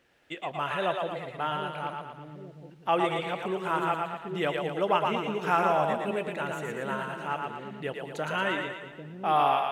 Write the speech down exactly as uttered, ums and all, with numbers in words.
ออกมาให้เราพบเห็นบ้างนะครับเอาอย่างนี้ครับคุณลูกค้าครับเดี๋ยวผมระหว่างที่คุณลูกค้ารอเนี่ยเพื่อไม่เป็นการเสียเวลานะครับเดี๋ยวผมจะให้